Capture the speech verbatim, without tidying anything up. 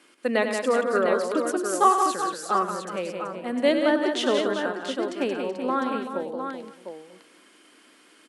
The next door girls put some saucers on the table, and then led the children up to the table blindfold.